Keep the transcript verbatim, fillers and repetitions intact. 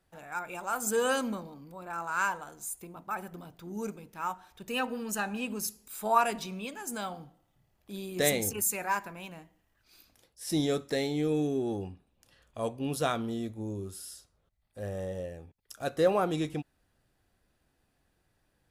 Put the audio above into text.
Elas amam morar lá, elas têm uma baita de uma turma e tal. Tu tem alguns amigos fora de Minas, não? E sem ser Tenho. Ceará também, né? Sim, eu tenho alguns amigos. é, Até uma amiga que